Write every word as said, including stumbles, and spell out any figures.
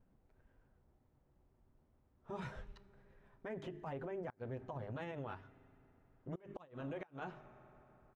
แม่งคิดไปก็แม่งอยากจะไปต่อยแม่งว่ะมึงไปต่อยมันด้วยกันนะ